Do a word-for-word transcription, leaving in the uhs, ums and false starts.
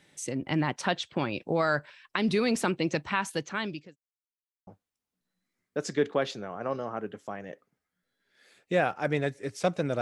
and, and that touch point, or I'm doing something to pass the time because. That's a good question though. I don't know how to define it. Yeah. I mean, it's, it's something that